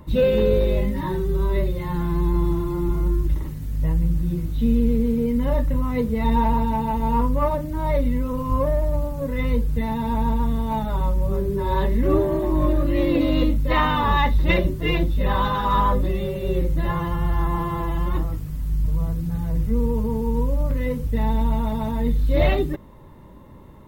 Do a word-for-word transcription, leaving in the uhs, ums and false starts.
Дівчина моя, там дівчина твоя, вона журиться, вона журиться, ще й печалиться, вона журиться, ще й